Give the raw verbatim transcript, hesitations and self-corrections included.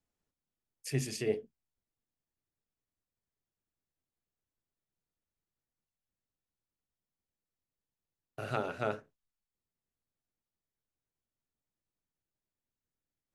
Sí, sí, sí. Ajá, ajá.